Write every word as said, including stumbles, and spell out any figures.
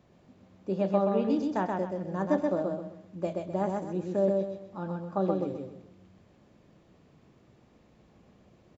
They have already started another firm that does research on collagen.